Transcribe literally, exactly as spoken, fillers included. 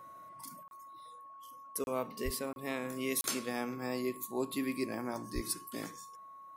तो आप देख सकते हैं ये इसकी रैम है, ये फोर जी बी की रैम है, आप देख सकते हैं।